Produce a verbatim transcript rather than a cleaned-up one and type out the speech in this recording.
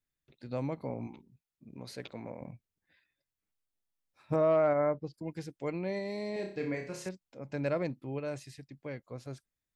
Te toma como, no sé, como, ah, pues como que se pone, te mete a hacer, a tener aventuras y ese tipo de cosas.